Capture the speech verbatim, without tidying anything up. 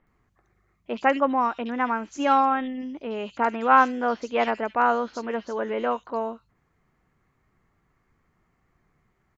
Están como en una mansión, eh, está nevando, se quedan atrapados, Homero se vuelve loco.